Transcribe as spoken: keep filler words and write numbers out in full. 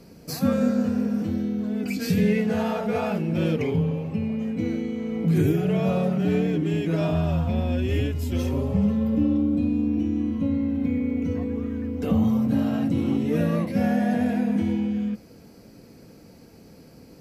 지나간 대로 그런 의미가 있죠. 떠난 이에게